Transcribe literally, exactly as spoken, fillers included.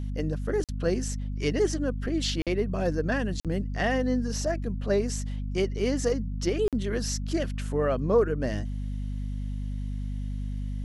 In the first place, it isn't appreciated by the management, and in the second place, it is a dangerous gift for a motorman.